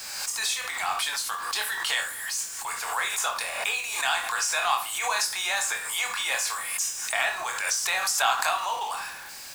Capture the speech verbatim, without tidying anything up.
The shipping options from different carriers, with rates up to eighty-nine percent off U S P S and U P S rates, and with the Stamps dot com mobile app.